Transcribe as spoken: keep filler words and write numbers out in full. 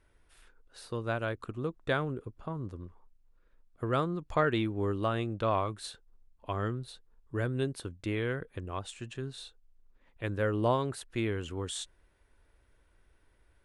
so that I could look down upon them. Around the party were lying dogs, arms, remnants of deer and ostriches, and their long spears were st